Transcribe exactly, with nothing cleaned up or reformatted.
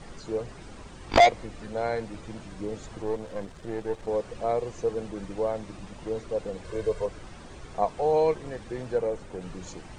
R fifty-nine, the King Jones Throne, and Vredefort, R seven twenty-one, the Jones Start and Vredefort are all in a dangerous condition.